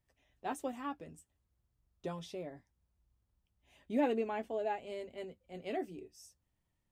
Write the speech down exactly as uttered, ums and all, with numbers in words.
That's what happens. Don't share. You have to be mindful of that in, in, in interviews.